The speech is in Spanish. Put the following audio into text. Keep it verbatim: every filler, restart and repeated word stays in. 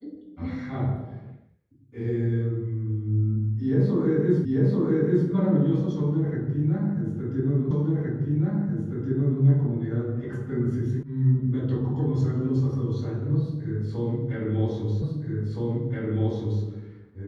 Ajá. Em, y eso e es y eso e es maravilloso, son de Argentina, este, tienen son de Argentina, este, tienen una comunidad extensísima. Mm, me tocó conocerlos hace dos años, eh, son hermosos, eh, son hermosos.